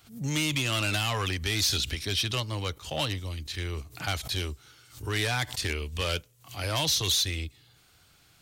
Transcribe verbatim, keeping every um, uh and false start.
maybe on an hourly basis, because you don't know what call you're going to have to react to. But I also see